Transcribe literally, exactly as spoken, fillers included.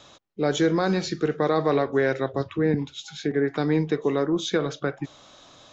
La Germania si preparava alla guerra, pattuendo segretamente con la Russia l'aspetti